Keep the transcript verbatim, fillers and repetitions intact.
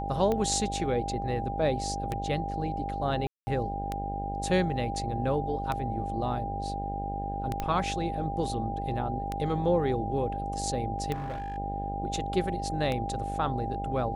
The hall was situated near the base of a gently declining hill, terminating a noble avenue of limes, and partially embosomed in an immemorial wood of the same timber, which had given its name to the family that dwelt